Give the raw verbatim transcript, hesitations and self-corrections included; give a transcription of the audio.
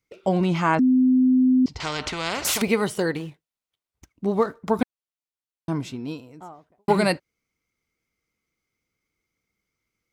only has to tell it to us. Should we give her thirty? Well, we're we're gonna how much she needs. Oh, okay. We're gonna